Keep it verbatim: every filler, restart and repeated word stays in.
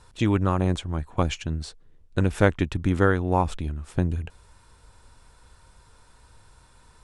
She would not answer my questions, and affected to be very lofty and offended.